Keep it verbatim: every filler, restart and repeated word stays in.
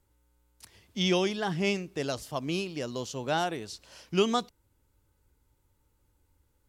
Y hoy la gente, las familias, los hogares, los matrimonios